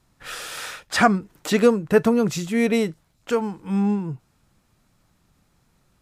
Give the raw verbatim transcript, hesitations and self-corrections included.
참 지금 대통령 지지율이 좀 음,